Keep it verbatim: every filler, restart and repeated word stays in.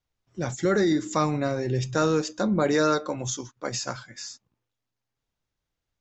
La flora y fauna del estado es tan variada como sus paisajes.